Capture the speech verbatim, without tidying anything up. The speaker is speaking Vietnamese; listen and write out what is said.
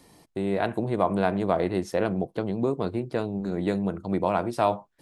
Thì anh cũng hy vọng làm như vậy thì sẽ là một trong những bước mà khiến cho người dân mình không bị bỏ lại phía sau.